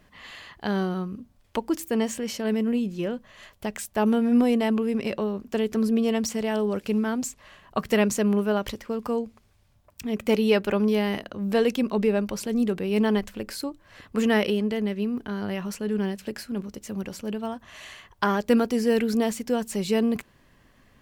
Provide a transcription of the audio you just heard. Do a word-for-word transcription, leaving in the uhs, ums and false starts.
Um, pokud jste neslyšeli minulý díl, tak tam mimo jiné mluvím i o tady tom zmíněném seriálu Working Moms, o kterém jsem mluvila před chvilkou, který je pro mě velikým objevem poslední doby. Je na Netflixu, možná je i jinde, nevím, ale já ho sleduju na Netflixu, nebo teď jsem ho dosledovala. A tematizuje různé situace žen,